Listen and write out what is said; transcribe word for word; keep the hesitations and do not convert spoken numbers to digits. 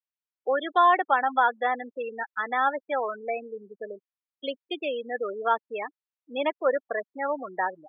ഒരുപാട് പണം വാഗ്ദാനം ചെയ്യുന്ന അനാവശ്യ ഓൺലൈൻ ലിങ്കുകളിൽ ക്ലിക്ക് ചെയ്യുന്നത് ഒഴിവാക്കിയാൽ നിനക്കൊരു പ്രശ്നവും ഉണ്ടാവില്ല.